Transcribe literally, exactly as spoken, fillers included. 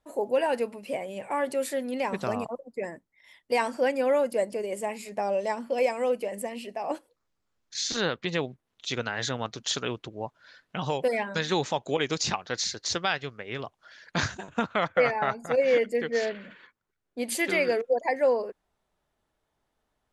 火锅料就不便宜，二就是你两盒牛对的，肉卷，两盒牛肉卷就得三十刀了，两盒羊肉卷三十刀。是，并且我几个男生嘛，都吃的又多，然后对呀，那肉放锅里都抢着吃，吃慢就没了。对呀，所以就就是你吃这个，就是如果它肉